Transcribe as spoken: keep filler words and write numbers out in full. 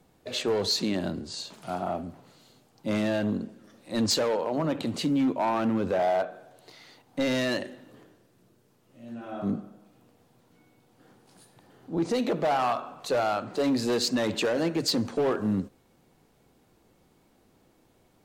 sexual sins. Um, and and so I want to continue on with that. And, and um, we think about uh, things of this nature. I think it's important